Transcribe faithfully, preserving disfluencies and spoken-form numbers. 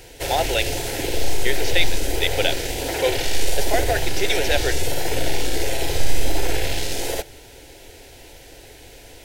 Modeling. Here's a statement they put out. Quote, as part of our continuous effort